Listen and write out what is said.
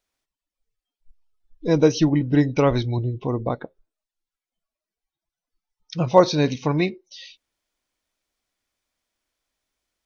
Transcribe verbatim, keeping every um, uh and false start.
and that he will bring Travis Moon in for a backup. Unfortunately for me,